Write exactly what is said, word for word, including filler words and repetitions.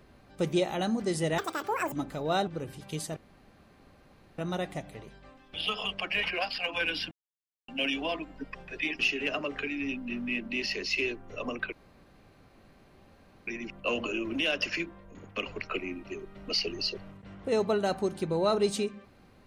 په دې اړه مو د زراعت ځمکوال رفیقي سره مرکه کړې. زه خو په ډېر جرأت سره ویلی شم نړیوالو په دې شریعه عمل کړي دي، سیاسي عمل کړي او نه عاطفي برخورد کړي دي مسلې سره. په یو بل راپور کې به واورئ چې